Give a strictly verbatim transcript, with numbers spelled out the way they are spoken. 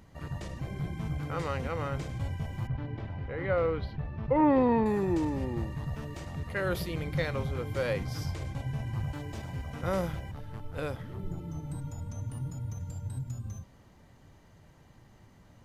Come on, come on. There he goes. Ooh! Kerosene and candles to the face. Uh, uh.